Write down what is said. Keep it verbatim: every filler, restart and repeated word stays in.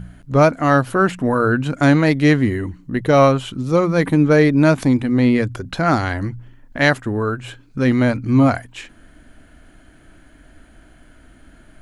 But our first words I may give you, because though they conveyed nothing to me at the time, afterwards they meant much.